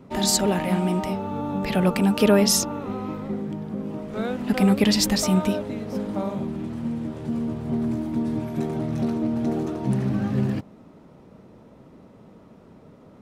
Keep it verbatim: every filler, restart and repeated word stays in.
Estar sola realmente, pero lo que no quiero es... Lo que no quiero es estar sin ti.